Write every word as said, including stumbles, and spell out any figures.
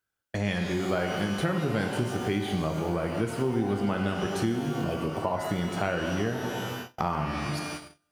Man, dude, like in terms of anticipation level, like this movie was my number two, like across the entire year. Um,